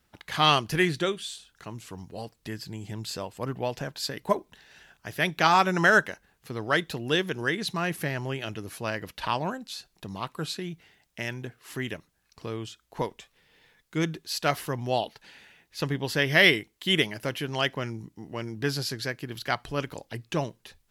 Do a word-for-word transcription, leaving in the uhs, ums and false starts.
dot com. Today's dose comes from Walt Disney himself. What did Walt have to say? Quote, I thank God and America for the right to live and raise my family under the flag of tolerance, democracy, and freedom. Close quote. Good stuff from Walt. Some people say, hey, Keating, I thought you didn't like when, when business executives got political. I don't.